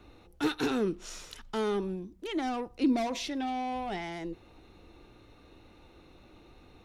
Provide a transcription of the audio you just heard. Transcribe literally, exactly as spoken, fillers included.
um, you know, emotional and